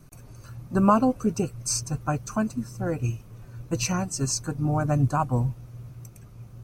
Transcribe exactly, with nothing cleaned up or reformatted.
The model predicts that by twenty thirty the chances could more than double.